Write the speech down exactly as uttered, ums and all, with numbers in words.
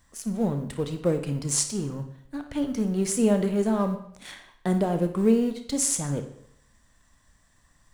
want what he broke in to steal, that painting you see under his arm, and I've agreed to sell it.